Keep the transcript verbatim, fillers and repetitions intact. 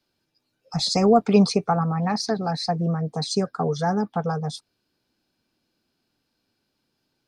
La seva principal amenaça és la sedimentació causada per la desforestació.